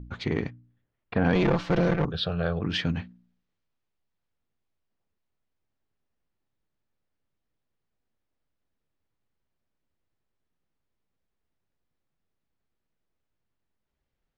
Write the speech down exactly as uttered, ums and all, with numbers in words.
que, que han habido fuera de lo que son las evoluciones.